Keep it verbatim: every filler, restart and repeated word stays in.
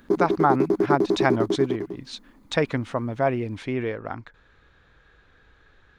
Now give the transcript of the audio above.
That man had ten auxiliaries, taken from a very inferior rank.